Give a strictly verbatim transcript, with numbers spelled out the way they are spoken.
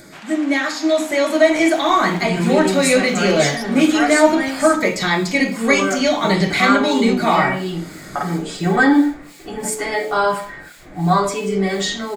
The national sales event is on at your Toyota dealer, making now the perfect time to get a great deal on a dependable new car. Human instead of multi-dimensional.